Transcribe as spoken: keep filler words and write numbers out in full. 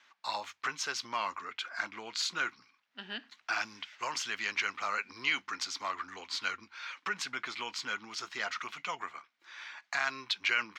of Princess Margaret and Lord Snowdon. Mm-hmm. And Laurence Olivier and Joan Plowright knew Princess Margaret and Lord Snowdon, principally because Lord Snowdon was a theatrical photographer. And Joan